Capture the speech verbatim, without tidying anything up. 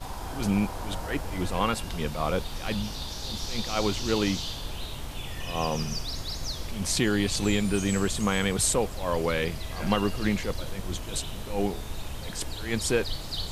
it was it was great that he was honest with me about it. I don't think I was really um, looking seriously into the University of Miami. It was so far away. Uh, my recruiting trip, I think, was just to go experience it.